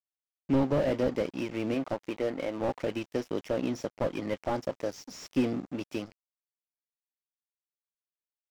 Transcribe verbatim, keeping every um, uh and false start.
Noble added that it remained confident and more creditors will join in support in advance of the scheme meeting.